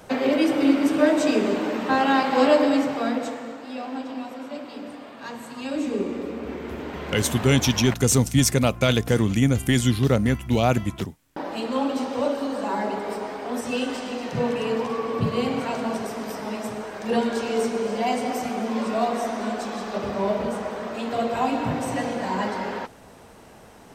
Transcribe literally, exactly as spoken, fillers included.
Poder do espírito esportivo, para a glória do esporte e honra de nossas equipes. Assim eu juro. A estudante de Educação Física Natália Carolina fez o juramento do árbitro. Em nome de todos os árbitros, consciente de que prometo cumpriremos as nossas funções durante esse vigésimo segundo Jogos Estudantis de Campinas, em total imparcialidade.